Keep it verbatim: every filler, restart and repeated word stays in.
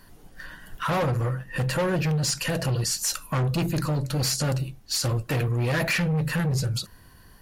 However, heterogeneous catalysts are difficult to study, so their reaction mechanisms